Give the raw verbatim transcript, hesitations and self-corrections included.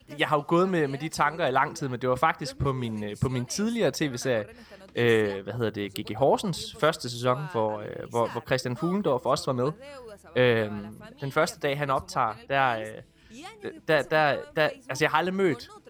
Jeg har jo gået med, med de tanker i lang tid, men det var faktisk på min, på min tidligere tv-serie, øh, hvad hedder det, G G Horsens første sæson, hvor, øh, hvor, hvor Christian Fuglendorf også var med. Øh, den første dag, han optager, der, øh, der, der, der, altså jeg har aldrig mødt